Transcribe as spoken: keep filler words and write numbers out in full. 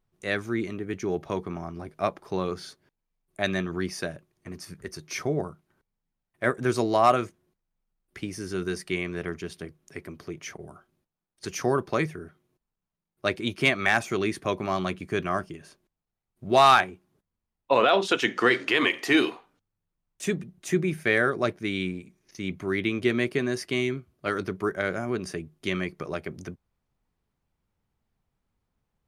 every individual Pokemon like up close and then reset. And it's it's a chore. There's a lot of pieces of this game that are just a, a complete chore. It's a chore to play through. Like, you can't mass release Pokemon like you could in Arceus. Why? Oh, that was such a great gimmick too. To to be fair, like the the breeding gimmick in this game, or the I wouldn't say gimmick, but like a, the